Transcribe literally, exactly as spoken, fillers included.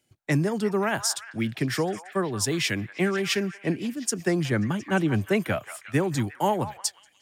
And they'll do the rest. Weed control, fertilization, aeration, and even some things you might not even think of. They'll do all of it.